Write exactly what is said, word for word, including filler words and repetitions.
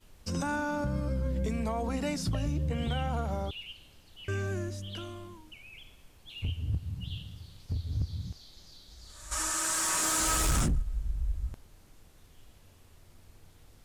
Love, you know it ain't sweet enough.